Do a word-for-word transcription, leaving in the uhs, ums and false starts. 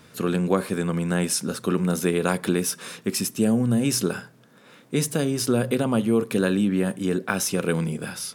En nuestro lenguaje denomináis las columnas de Heracles, existía una isla. Esta isla era mayor que la Libia y el Asia reunidas.